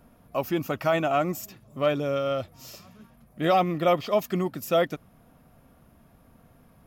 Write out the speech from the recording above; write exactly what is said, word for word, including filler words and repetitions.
Auf jeden Fall keine Angst, weil äh, wir haben, glaube ich, oft genug gezeigt,